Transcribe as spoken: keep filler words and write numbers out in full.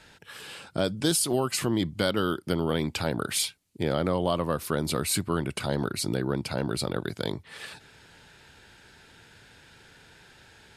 Uh, this works for me better than running timers. You know, I know a lot of our friends are super into timers and they run timers on everything.